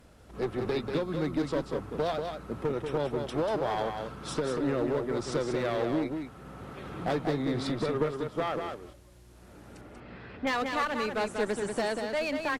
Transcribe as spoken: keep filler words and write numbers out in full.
If the government gets off the butt and put a twelve and twelve out instead of, you know, working a seventy hour week, I think you see better arrested drivers. Now, Academy Bus Services says that they in fact